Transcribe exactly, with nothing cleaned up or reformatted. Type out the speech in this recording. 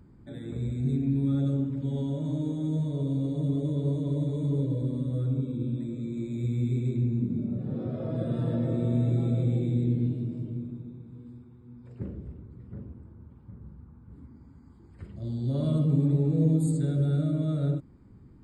الله نور السماوات